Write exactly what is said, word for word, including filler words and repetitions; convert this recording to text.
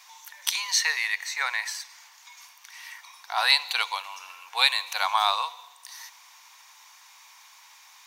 quince direcciones adentro con un buen entramado.